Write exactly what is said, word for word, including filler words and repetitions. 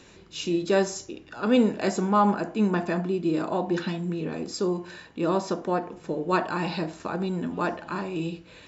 she just I mean as a mum I think my family they are all behind me right so they all support for what I have I mean what I